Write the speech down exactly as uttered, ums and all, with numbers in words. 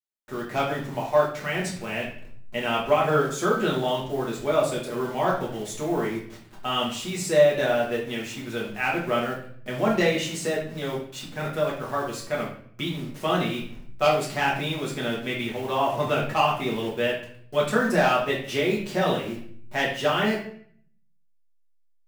recovering from a heart transplant, and uh, brought her surgeon along for it as well. So it's a remarkable story. Um, she said uh, that you know she was an avid runner, and one day she said you know she kind of felt like her heart was kind of beating funny. Thought it was caffeine, was going to maybe hold off on the coffee a little bit. Well, it turns out that Jay Kelly had giant